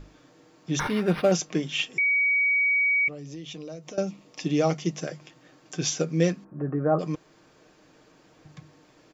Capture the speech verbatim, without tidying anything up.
You see the first page, authorization letter to the architect to submit the development.